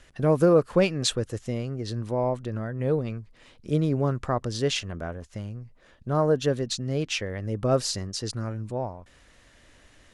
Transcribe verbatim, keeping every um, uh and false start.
And although acquaintance with a thing is involved in our knowing any one proposition about a thing, knowledge of its nature in the above sense is not involved.